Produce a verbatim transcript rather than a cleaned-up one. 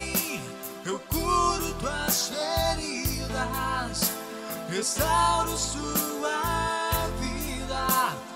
Eu curo tuas feridas, restauro sua vida.